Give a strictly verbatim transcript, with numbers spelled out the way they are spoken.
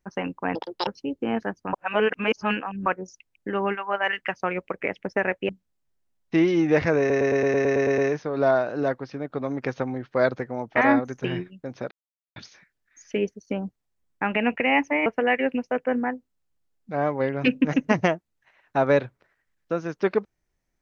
se encuentra. Pero sí, tienes razón. Me son amores. Luego, luego dar el casorio porque después se arrepiente. Sí, deja de eso, la, la cuestión económica está muy fuerte como para Ah, ahorita sí, pensar. sí, sí, sí. Aunque no creas, ¿eh? Los salarios no están tan mal. Ah, bueno. A ver, entonces, ¿tú qué